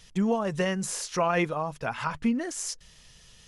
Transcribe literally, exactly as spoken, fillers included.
Do I then strive after happiness?